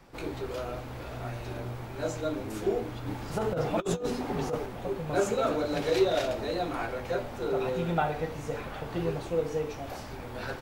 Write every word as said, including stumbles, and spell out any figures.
ممكن تبقى نازله من فوق بالظبط نازله ولا جايه جايه مع الركات؟ هتيجي مع الركات ازاي؟ هتحط لي الماسوره ازاي يا باشمهندس؟